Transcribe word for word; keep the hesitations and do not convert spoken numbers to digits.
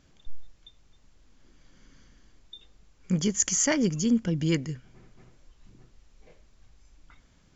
детский садик день победы